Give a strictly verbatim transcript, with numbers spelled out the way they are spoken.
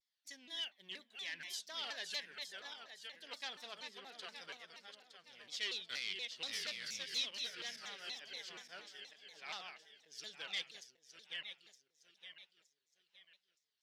يعني اشتغل زر حتى لو كانت ترابيزه ما يعني شيء شيء